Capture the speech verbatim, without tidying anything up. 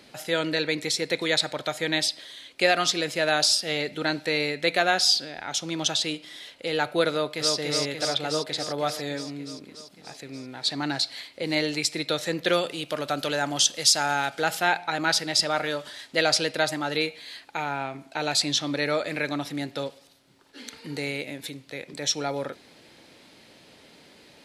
del veintisiete, cuyas aportaciones quedaron silenciadas eh, durante décadas. Eh, asumimos así el acuerdo que se que trasladó, que se aprobó hace, un, hace unas semanas en el Distrito Centro y, por lo tanto, le damos esa plaza, además en ese barrio de las Letras de Madrid, a, a la Sin Sombrero en reconocimiento de, en fin, de, de su labor.